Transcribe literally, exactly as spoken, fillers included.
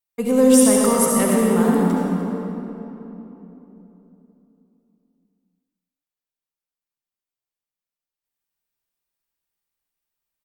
Regular cycles every month?